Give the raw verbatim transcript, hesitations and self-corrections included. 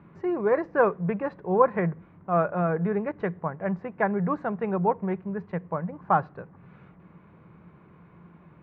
see where is the biggest overhead uh, uh, during a checkpoint, and see can we do something about making this checkpointing faster.